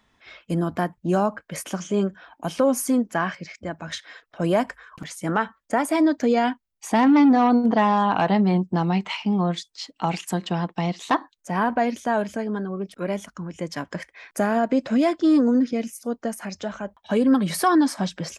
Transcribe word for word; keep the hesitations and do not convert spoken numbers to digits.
Энэ удаад йог, бяцлаглалын олон улсын заах хэрэгтэй багш Туяаг урьсан юм а. За сайн уу Туяа? Сайн байна Ундраа. Орой минь намайг дахин урьж оролцуулж байгаад баярлалаа. За баярлалаа урилгыг маань үргэлж урайлган хүлээж авдагт. За би Туяагийн өмнөх ярилцлагуудаас харж байхад хоёр мың и девять оноос хойш